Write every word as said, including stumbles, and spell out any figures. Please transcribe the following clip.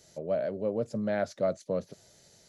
What, what what's a mascot supposed to